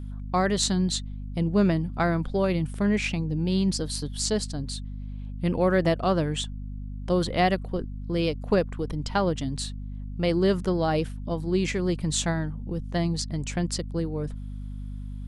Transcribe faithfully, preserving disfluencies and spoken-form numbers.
artisans, and women are employed in furnishing the means of subsistence in order that others, those adequately equipped with intelligence, may live the life of leisurely concern with things intrinsically worth